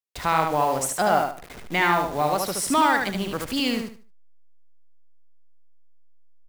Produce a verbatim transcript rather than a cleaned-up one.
tie Wallace up. Now, Wallace was smart and he refused